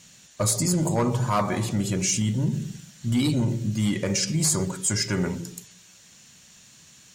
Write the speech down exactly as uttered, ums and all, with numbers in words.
Aus diesem Grund habe ich mich entschieden, gegen die Entschließung zu stimmen.